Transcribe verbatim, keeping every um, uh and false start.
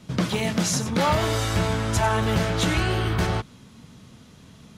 Give me some more time in a dream.